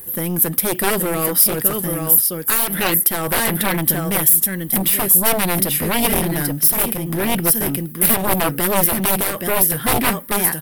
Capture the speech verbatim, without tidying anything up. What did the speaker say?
things and take over all sorts of things. I've heard tell that can turn into mist and trick women into breathing them so they can breed with them. When their bellies are made out, burst a hundred bats.